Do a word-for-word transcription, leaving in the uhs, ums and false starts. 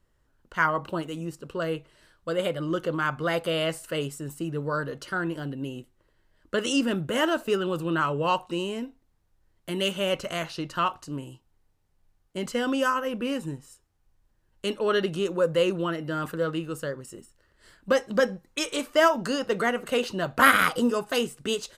PowerPoint they used to play where they had to look at my black ass face and see the word attorney underneath. But the even better feeling was when I walked in and they had to actually talk to me and tell me all their business in order to get what they wanted done for their legal services. But but it, it felt good, the gratification of, bye, in your face, bitch.